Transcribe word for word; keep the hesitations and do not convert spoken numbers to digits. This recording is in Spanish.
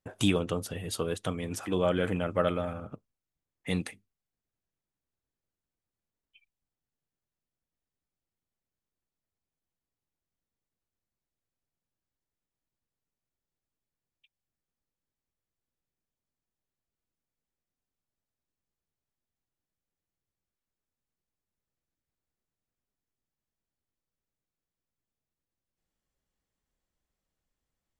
activo, entonces eso es también saludable al final para la gente.